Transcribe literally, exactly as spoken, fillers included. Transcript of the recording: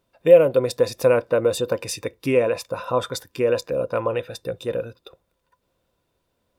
vieraantumista ja sitten se näyttää myös jotakin siitä kielestä, hauskasta kielestä, jolla tämä manifesti on kirjoitettu.